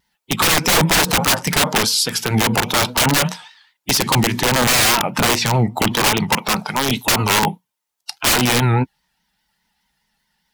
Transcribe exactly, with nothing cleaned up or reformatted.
Y con el tiempo esta práctica pues se extendió por toda España y se convirtió en una tradición cultural importante, ¿no? Y cuando alguien